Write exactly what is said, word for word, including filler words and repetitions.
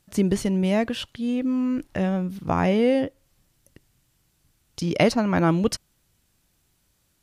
sie ein bisschen mehr geschrieben, äh, weil die Eltern meiner Mutter